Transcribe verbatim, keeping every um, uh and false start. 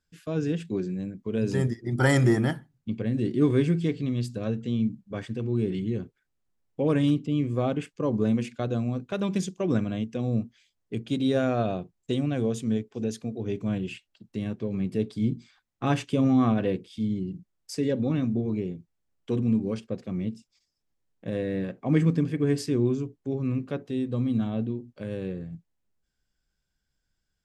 fazer as coisas, né? Por exemplo, Entendi. Empreender, né? empreender. Eu vejo que aqui na minha cidade tem bastante hamburgueria, porém tem vários problemas, cada um, cada um tem seu problema, né? Então, eu queria ter um negócio meio que pudesse concorrer com as que tem atualmente aqui. Acho que é uma área que seria bom, né? Hambúrguer, todo mundo gosta praticamente. É, ao mesmo tempo, eu fico receoso por nunca ter dominado é,